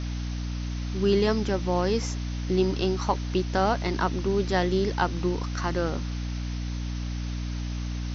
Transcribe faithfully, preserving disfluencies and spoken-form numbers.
William Jervois, Lim Eng Hock Peter, and Abdul Jalil Abdul Kadir.